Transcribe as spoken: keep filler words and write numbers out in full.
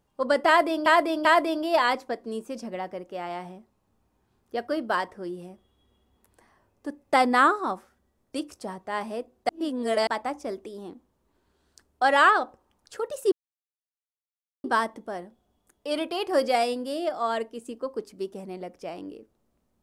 वो बता देंगे देंगे देंगे आज पत्नी से झगड़ा करके आया है या कोई बात हुई है। तो तनाव दिख जाता है, तंगड़ पता चलती हैं और आप छोटी सी बात पर इरिटेट हो जाएंगे और किसी को कुछ भी कहने लग जाएंगे।